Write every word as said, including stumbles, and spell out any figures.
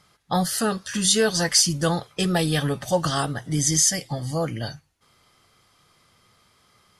Enfin, plusieurs accidents émaillèrent le programme des essais en vol.